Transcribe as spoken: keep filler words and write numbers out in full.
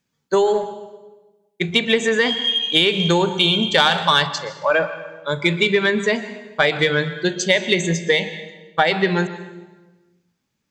तो कितनी प्लेसेस है? एक, दो, तीन, चार, पाँच, छः। और आ, कितनी विमेंस है? Five women's. तो छह प्लेसेस पे फाइव विमेंस